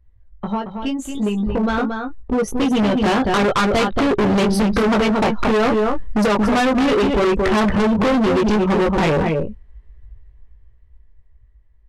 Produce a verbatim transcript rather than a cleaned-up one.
হটকিন্স lymphoma পুষ্টিহীনতা আৰু আটাইতকৈ উল্লেখযোগ্যভাৱে সক্ৰিয় যক্ষ্মা ৰোগীৰ এই পৰীক্ষা ভুলকৈ নিগেটিভ হ'ব পাৰে।